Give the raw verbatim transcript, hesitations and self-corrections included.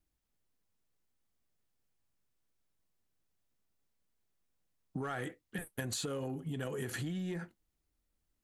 Right. And so, you know, if he